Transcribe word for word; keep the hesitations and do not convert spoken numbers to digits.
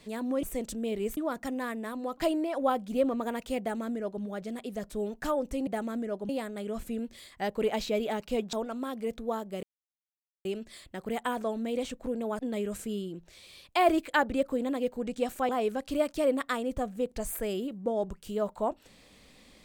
Nyamweri Saint Mary's wa kanana mwaka-inĩ wa ngiri ĩmwe magana kenda ma mĩrongo mũgwanja na ithatũ kaunti-inĩ ya mĩrongo ya Nairobi kũrĩ aciari ake John na Margaret Wangari na kuria athomeire cukuru-inĩ wa Nairobi. Eric ambirie kũina na gĩkundi kĩa Five Live kĩrĩa kĩarĩ na aini ta Victor Say, Bob Kioko